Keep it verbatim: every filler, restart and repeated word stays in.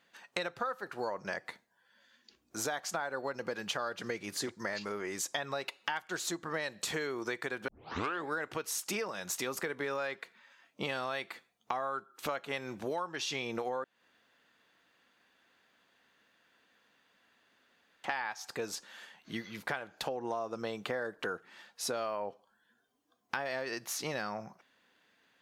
In a perfect world, Nick, Zack Snyder wouldn't have been in charge of making Superman movies. And, like, after Superman two, they could have been, we're going to put Steel in. Steel's going to be, like, you know, like, our fucking War Machine or cast, because you, you've kind of told a lot of the main character. So, I it's, you know...